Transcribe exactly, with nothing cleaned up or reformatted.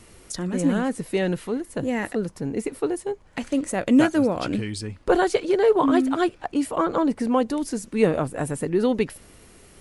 time, hasn't he? He has, a Fiona Fullerton. Yeah. Fullerton. Is it Fullerton? I think so. Another one. Jacuzzi. But I, you know what? Mm. I, I, if I'm honest, because my daughter's, you know, as I said, it was all big